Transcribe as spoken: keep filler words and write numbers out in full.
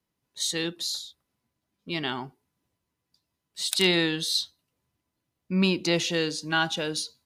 soups, you know, stews, meat dishes, nachos.